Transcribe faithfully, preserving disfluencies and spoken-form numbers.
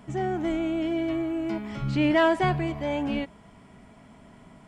She knows everything you